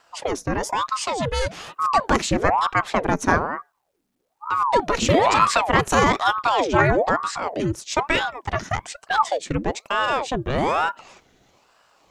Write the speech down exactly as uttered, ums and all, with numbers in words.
Często roślinki się ziemi, w dupach się wam niby przewracało. W dupach się ludziom przewraca, jak dojeżdżają do psa, więc trzeba im trochę przykręcić śrubeczkę, żeby